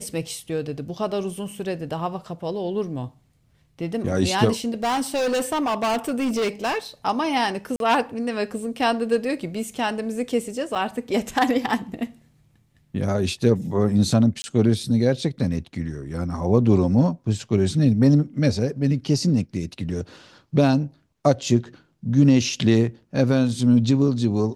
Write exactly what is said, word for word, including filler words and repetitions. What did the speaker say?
kesmek istiyor dedi. Bu kadar uzun süre dedi hava kapalı olur mu? Dedim ya işte, yani şimdi ben söylesem abartı diyecekler ama yani kız Artvinli ve kızın kendi de diyor ki biz kendimizi keseceğiz artık yeter yani. Ya işte bu insanın psikolojisini gerçekten etkiliyor. Yani hava durumu psikolojisini benim mesela beni kesinlikle etkiliyor. Ben açık, güneşli, efendim cıvıl cıvıl